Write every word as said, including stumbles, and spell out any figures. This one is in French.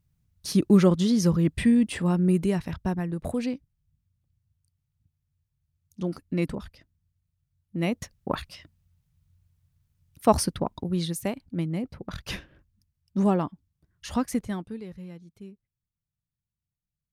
qui aujourd'hui, ils auraient pu, tu vois, m'aider à faire pas mal de projets. Donc, network. Network. Force-toi. Oui, je sais, mais network. Voilà. Je crois que c'était un peu les réalités